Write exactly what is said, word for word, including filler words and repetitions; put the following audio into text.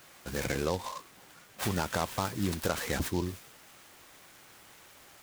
de reloj, una capa y un traje azul.